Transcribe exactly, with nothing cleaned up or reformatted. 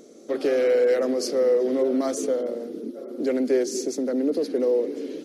Porque éramos uh, uno más uh, durante sesenta minutos, pero